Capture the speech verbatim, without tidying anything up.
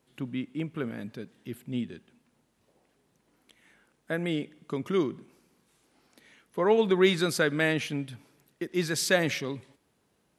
to be implemented if needed. Let me conclude. For all the reasons I've mentioned, it is essential